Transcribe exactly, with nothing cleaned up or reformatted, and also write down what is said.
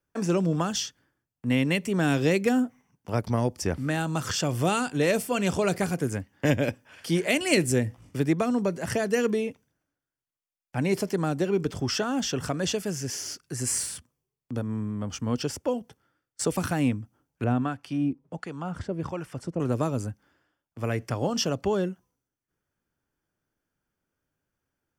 אם זה לא מומש, נהניתי מהרגע, רק מהאופציה. מהמחשבה, לאיפה אני יכול לקחת את זה. כי אין לי את זה. ודיברנו אחרי הדרבי, אני יצאתי מהדרבי בתחושה של חמש אפס, זה, זה במשמעות של ספורט, סוף החיים. למה? כי, אוקיי, מה עכשיו יכול לפצות על הדבר הזה? אבל היתרון של הפועל,